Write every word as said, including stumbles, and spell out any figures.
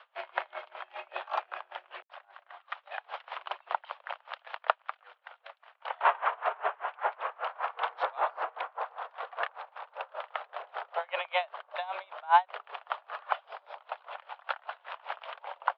We're gonna get dummy mud.